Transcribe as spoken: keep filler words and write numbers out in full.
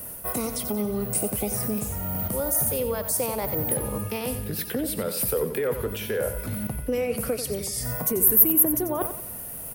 That's what I want for Christmas. We'll see what Santa can do, okay? It's Christmas, so be of good cheer. Merry Christmas. 'Tis the season to what?